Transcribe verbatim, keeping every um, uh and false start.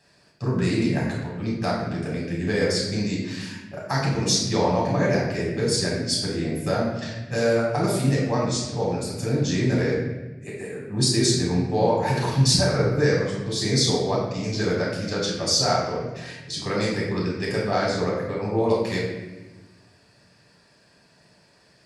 problemi e anche opportunità completamente diverse. Quindi eh, anche con un C T O, no? Che magari ha anche diversi anni di esperienza, eh, alla fine quando si trova in una situazione del genere, eh, lui stesso deve un po' cominciare da zero, in un certo senso, o attingere da chi già c'è passato. Sicuramente quello del Tech Advisor è un ruolo che